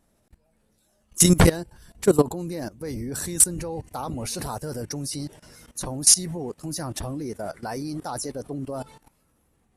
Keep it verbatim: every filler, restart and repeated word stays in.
今天，这座宫殿位于黑森州达姆施塔特的中心，从西部通向城里的莱茵大街的东端。